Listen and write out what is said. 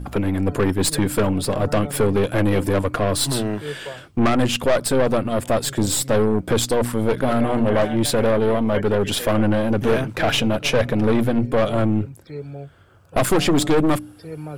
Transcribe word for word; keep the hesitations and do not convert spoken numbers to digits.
happening in the previous two films that I don't feel that any of the other cast mm. managed quite to. I don't know if that's because they were all pissed off with it going on, or like you said earlier on, maybe they were just phoning it in a bit yeah. and cashing that check and leaving. But um, I thought she was good, and I